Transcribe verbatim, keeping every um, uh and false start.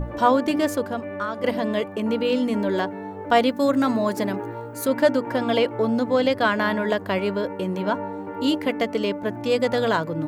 ഭൗതികസുഖം, ആഗ്രഹങ്ങൾ എന്നിവയിൽ നിന്നുള്ള പരിപൂർണ്ണ മോചനം, സുഖദുഃഖങ്ങളെ ഒന്നുപോലെ കാണാനുള്ള കഴിവ് എന്നിവ ഈ ഘട്ടത്തിലെ പ്രത്യേകതകളാകുന്നു.